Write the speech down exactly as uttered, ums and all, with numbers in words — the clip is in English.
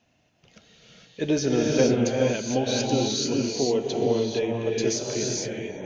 It is an event that most students look forward to one day participating in.